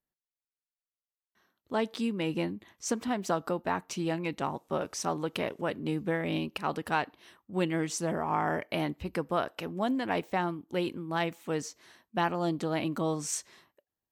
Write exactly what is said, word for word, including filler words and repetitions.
Like you, Megan, sometimes I'll go back to young adult books. I'll look at what Newbery and Caldecott winners there are and pick a book. And one that I found late in life was Madeleine D'Engle's